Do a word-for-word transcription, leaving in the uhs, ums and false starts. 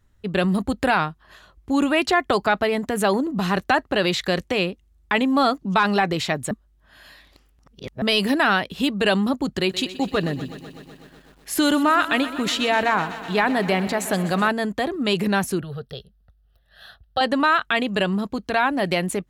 ब्रह्मपुत्रा पूर्वेच्या टोकापर्यंत जाऊन भारतात प्रवेश करते आणि मग बांगलादेशात जाते. मेघना ही ब्रह्मपुत्रेची उपनदी. सुरमा आणि कुशियारा या नद्यांच्या संगमानंतर मेघना सुरू होते. पद्मा आणि ब्रह्मपुत्रा नद्यांचे